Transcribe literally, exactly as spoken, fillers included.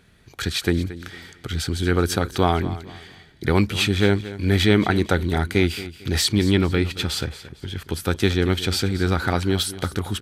k přečtení, protože si myslím, že je velice aktuální, kde on píše, že nežijeme ani tak v nějakých nesmírně nových časech, že v podstatě žijeme v časech, kde zacházíme tak trochu s